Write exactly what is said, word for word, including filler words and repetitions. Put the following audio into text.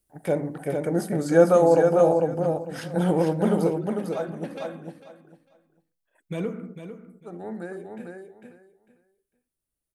كان كان كان اسمه زيادة وربنا وربنا وربنا وربنا بزعلنا. ماله ماله. المهم ايه،